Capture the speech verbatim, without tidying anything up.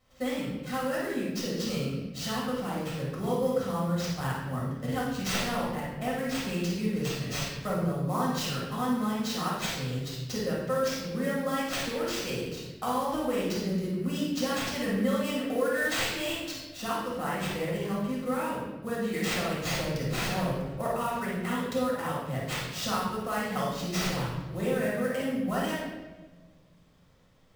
Think, however you cha-ching, Shopify is the global commerce platform that helps you sell at every stage of your business, from the launch your online shop stage to the first real-life store stage, all the way to the did we just hit a million orders stage. Shopify is there to help you grow. Whether you're selling scented soap or offering outdoor outfits, Shopify helps you sell wherever and whatever.